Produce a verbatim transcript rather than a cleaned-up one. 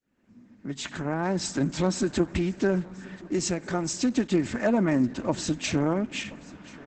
which Christ entrusted to Peter, is a constitutive element of the Church